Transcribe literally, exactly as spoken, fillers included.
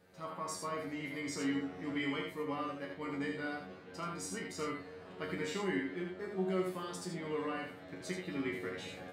half past five in the evening, so you, you'll be awake for a while at that point, and then uh, time to sleep. So I can assure you, it, it will go fast and you'll arrive particularly fresh.